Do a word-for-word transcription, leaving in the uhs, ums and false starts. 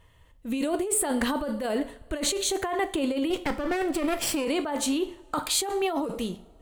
विरोधी संघाबद्दल प्रशिक्षकानं केलेली अपमानजनक शेरेबाजी अक्षम्य होती.